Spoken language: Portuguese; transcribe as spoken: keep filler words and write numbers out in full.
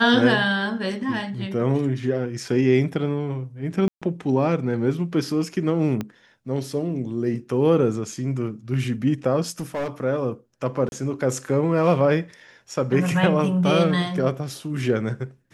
né? Aham, verdade. Então já isso aí entra no entra no popular, né? Mesmo pessoas que não não são leitoras assim do, do gibi e tal, se tu fala pra ela, tá parecendo o Cascão, ela vai saber Ela que vai ela entender, tá que né? ela tá suja, né?